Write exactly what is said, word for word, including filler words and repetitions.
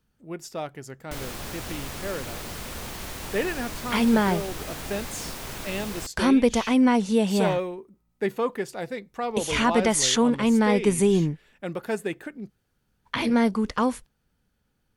Woodstock is a kind of hippie paradise. They didn't have time einmal. to build a fence and the stage. Komm bitte einmal hierher. So they focused, I think, probably ich habe das schon einmal gesehen. And because they couldn't einmal gut auf.